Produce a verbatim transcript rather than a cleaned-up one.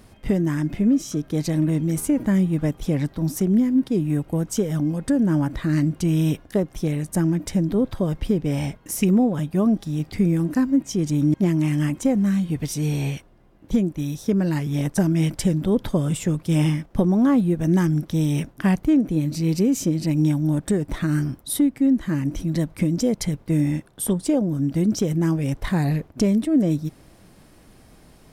Punan Pumisi Gejang Le Mesetan Yuba Tier Dong Simiam Gi Yugo Jie Ngozo Nawa Tan Ji Gep Tier Zangma Chendo To Pibe Simo Wa Yonggi Tuyong Gam Jiri Nyanga Jena Yubaji Tingdi Himalaya Zangme Chendo To Shugen Pomonga Yuba Namgi Ga Tingdin Riri Xin Ren Ngozo Tang Sui Gun Tan Ting Rep Kyun Jie Chep Dun Suk Jie Wum Dun Jie Na Wei Tar Zhen Ju Ne